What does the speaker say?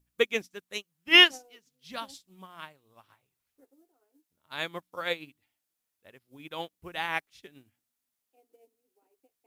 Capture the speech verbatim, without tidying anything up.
begins to think, this is just my life. I'm afraid that if we don't put action